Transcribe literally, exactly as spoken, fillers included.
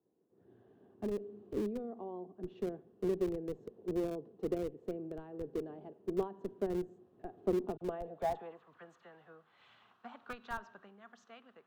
I mean, you're all, I'm sure, living in this world today, the same that I lived in. I had lots of friends uh, from, of mine who graduated from Princeton who they had great jobs, but they never stayed with it